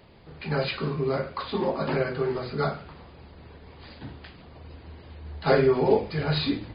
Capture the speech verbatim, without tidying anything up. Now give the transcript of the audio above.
大きな祝福がいくつも与えられておりますが、太陽を照らし